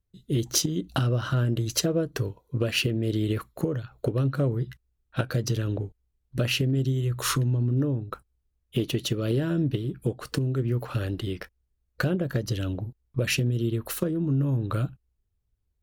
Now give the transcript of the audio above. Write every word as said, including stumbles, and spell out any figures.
eki abahandiiki abato bashemereire kukora kuba nkawe akagira ngu bashemereire kushoma munonga, ekyo kibayambe okutunga eby'okuhandiika, kandi akagira ngu bashemereire kufayo munonga